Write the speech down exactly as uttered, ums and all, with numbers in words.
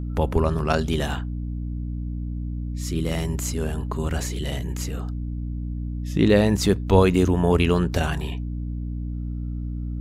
popolano l'aldilà. Silenzio e ancora silenzio. Silenzio e poi dei rumori lontani.